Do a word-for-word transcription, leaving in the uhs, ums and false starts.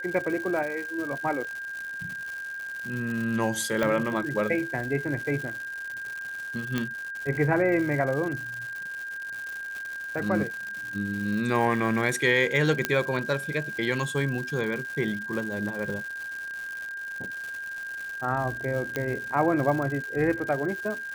quinta película es uno de los malos. No sé, la verdad no me acuerdo. Statham, Jason Statham. Uh-huh. El que sale en Megalodon. ¿Sabes mm, cuál es? No, no, no, es que es lo que te iba a comentar. Fíjate que yo no soy mucho de ver películas, la, la verdad. Ah, ok, ok. Ah, bueno, vamos a decir, es el protagonista